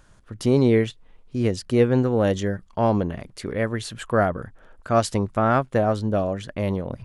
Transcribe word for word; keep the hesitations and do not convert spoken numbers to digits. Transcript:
For ten years, he has given the Ledger Almanac to every subscriber, costing five thousand dollars annually.